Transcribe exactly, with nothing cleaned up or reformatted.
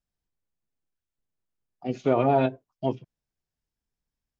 On fera, on,